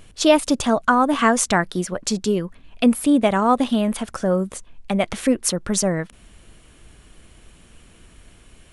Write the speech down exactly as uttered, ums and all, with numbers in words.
She has to tell all the house darkies what to do, and see that all the hands have clothes, and that the fruits are preserved.